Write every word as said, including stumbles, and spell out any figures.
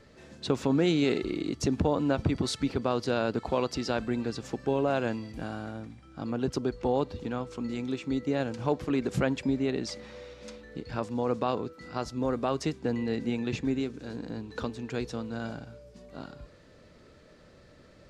So for me, it's important that people speak about uh, the qualities I bring as a footballer, and uh, I'm a little bit bored, you know, from the English media, and hopefully the French media is have more about has more about it than the, the English media, and, and concentrate on uh, uh,